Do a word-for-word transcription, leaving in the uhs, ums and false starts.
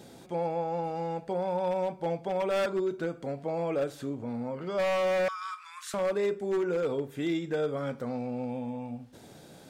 Pom, pom, pompon la goutte, pompon la souvent ramassant les poules aux filles de vingt ans.